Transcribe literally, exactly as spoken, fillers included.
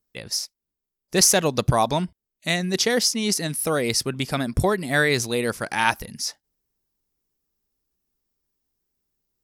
natives. This settled the problem, and the Chersonese and Thrace would become important areas later for Athens.